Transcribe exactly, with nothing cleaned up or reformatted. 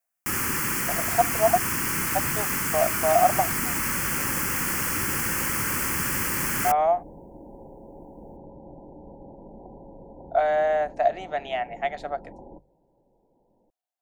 خط واحد خدته في أربع شهور. اه آه، تقريبا يعني حاجة شبه كده.